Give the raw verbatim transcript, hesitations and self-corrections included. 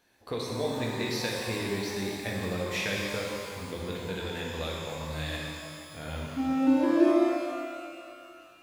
Of course, the one thing this set here is the envelope shaper. I've got a little bit of an envelope on there. Um,